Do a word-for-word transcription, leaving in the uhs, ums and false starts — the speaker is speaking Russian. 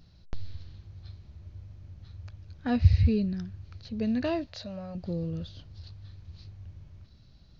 афина тебе нравится мой голос